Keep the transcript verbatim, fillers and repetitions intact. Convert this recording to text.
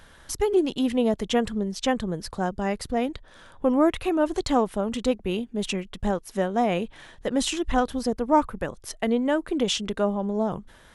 "Spending the evening at the Gentleman's Gentleman's Club," I explained, when word came over the telephone to Digby, Mister de Pelt's valet, that Mister de Pelt was at the Rockerbilts, and in no condition to go home alone.